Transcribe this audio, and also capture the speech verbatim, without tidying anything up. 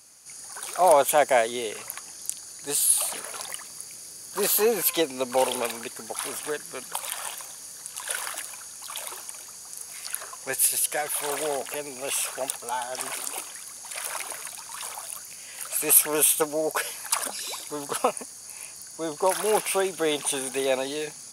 Oh, Saka, yeah. This this is getting the bottom of the liquor bottles wet, but let's just go for a walk in the swampland. This was the walk. We've got we've got more tree branches down here.